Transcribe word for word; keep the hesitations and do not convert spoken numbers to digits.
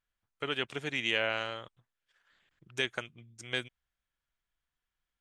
Pero yo preferiría de, can- me-